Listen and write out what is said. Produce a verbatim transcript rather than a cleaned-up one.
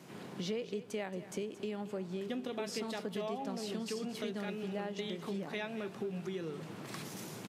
J'ai été arrêté et envoyé au centre de détention situé dans le village de Via.